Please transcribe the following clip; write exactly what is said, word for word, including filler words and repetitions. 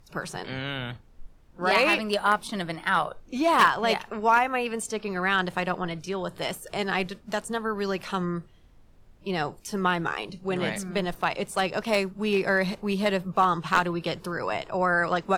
person. Mm. Right? Yeah, having the option of an out. Yeah, like, yeah. why am I even sticking around if I don't want to deal with this? And I d- that's never really come, you know, to my mind when right. it's been a fight. It's like, okay, we are we hit a bump. How do we get through it? Or like, what